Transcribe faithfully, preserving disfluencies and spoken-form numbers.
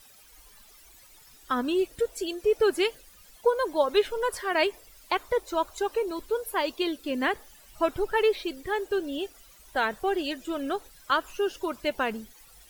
আমি একটু চিন্তিত যে কোনো গবেষণা ছাড়াই একটা চকচকে নতুন সাইকেল কেনার হঠকারী সিদ্ধান্ত নিয়ে তারপর এর জন্য আফসোস করতে পারি।